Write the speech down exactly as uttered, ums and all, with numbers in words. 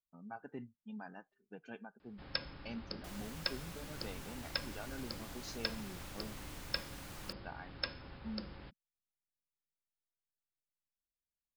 ờ, marketing nhưng mà là về trade marketing. Em thì lại muốn hướng tới nó về cái mảng gì đó nó liên quan tới sale nhiều hơn hiện tại. Ừm.